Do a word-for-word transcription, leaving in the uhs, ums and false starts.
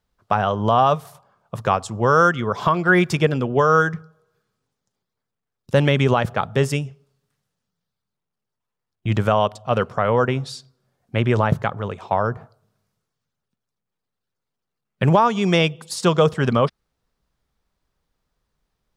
by a love of God's word. You were hungry to get in the word. Then maybe life got busy. You developed other priorities. Maybe life got really hard. And while you may still go through the motions,